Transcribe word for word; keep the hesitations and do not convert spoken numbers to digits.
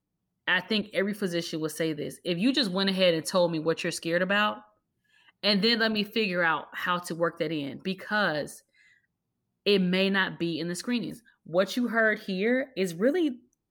I think every physician would say this. If you just went ahead and told me what you're scared about, and then let me figure out how to work that in, because it may not be in the screenings. What you heard here is really